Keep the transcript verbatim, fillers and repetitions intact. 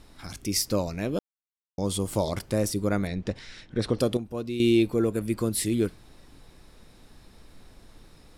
artistone, famoso, forte, sicuramente. Ho ascoltato un po' di quello che vi consiglio.